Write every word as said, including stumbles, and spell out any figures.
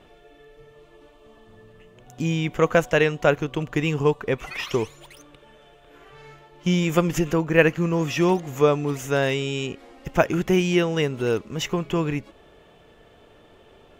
E por acaso estarem a notar que eu estou um bocadinho rouco, é porque estou. E vamos então criar aqui um novo jogo. Vamos em... Epá, eu até ia em lenda, mas como estou a gritar...